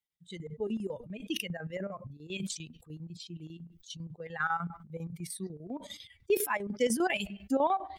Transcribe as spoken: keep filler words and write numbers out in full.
succede. Poi io, metti che davvero dieci, quindici lì, cinque là, venti su, ti fai un tesoretto